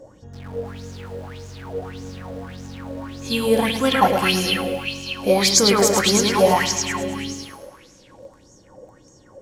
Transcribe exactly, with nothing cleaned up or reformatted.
Y recuerda que es tu experiencia.